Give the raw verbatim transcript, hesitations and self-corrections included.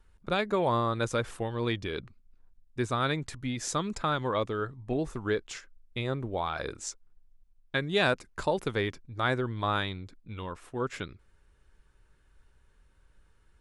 But I go on as I formerly did, designing to be some time or other both rich and wise, and yet cultivate neither mind nor fortune.